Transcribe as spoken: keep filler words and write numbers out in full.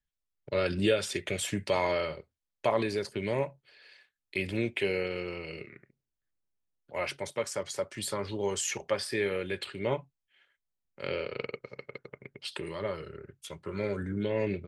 Voilà, l'I A, c'est conçu par, euh, par les êtres humains. Et donc, euh, voilà, je pense pas que ça, ça puisse un jour euh, surpasser euh, l'être humain. Euh, Parce que voilà, euh, tout simplement, l'humain ne